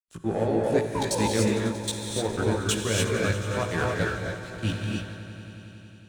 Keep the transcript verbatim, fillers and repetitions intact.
Through all things the evidence forward and spread like fire and heat.